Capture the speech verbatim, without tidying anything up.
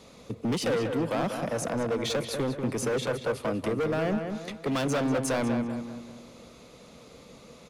Mit Michael Durach, er ist einer der geschäftsführenden Gesellschafter von Devoline, gemeinsam mit seinem